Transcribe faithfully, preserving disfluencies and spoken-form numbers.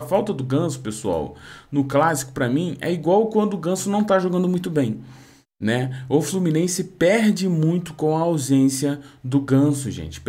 A falta do Ganso, pessoal, no clássico, para mim, é igual quando o Ganso não tá jogando muito bem, né? O Fluminense perde muito com a ausência do Ganso, gente.